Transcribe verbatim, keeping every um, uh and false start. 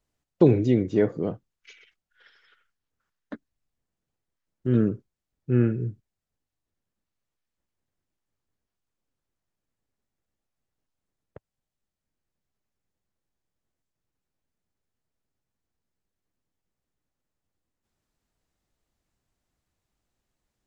动静结合。嗯嗯